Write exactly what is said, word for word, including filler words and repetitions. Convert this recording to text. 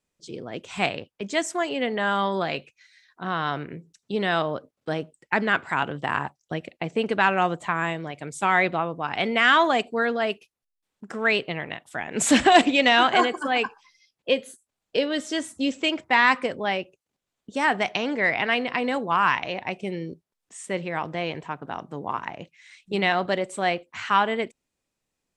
like, hey, I just want you to know, like, um, you know, like, I'm not proud of that. Like, I think about it all the time. Like, I'm sorry, blah, blah, blah. And now like, we're like great internet friends, you know? And it's like, it's, it was just, you think back at like, yeah, the anger. And I, I know why. I can sit here all day and talk about the why, you know, but it's like, how did it